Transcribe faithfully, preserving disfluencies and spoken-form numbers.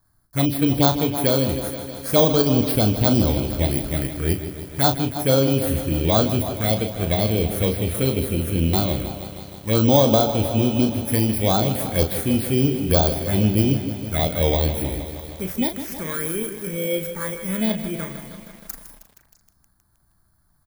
Comes from Catholic Journeys, celebrating the centennial in twenty twenty-three. Catholic Journeys is the largest private provider of social services in Maryland. Learn more about this movement to change lives at c c dot m d dot org. This next story is by Anna Biederman.